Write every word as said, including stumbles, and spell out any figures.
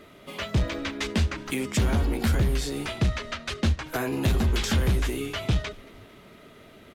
You drive me crazy, I never betray thee.